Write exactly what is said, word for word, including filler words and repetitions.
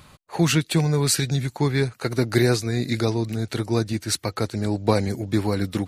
Хуже темного средневековья, когда грязные и голодные троглодиты с покатыми лбами убивали друг